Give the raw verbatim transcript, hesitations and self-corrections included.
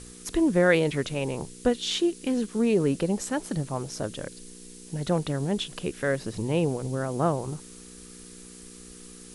It's been very entertaining, but she is really getting sensitive on the subject, and I don't dare mention Kate Ferris's name when we're alone.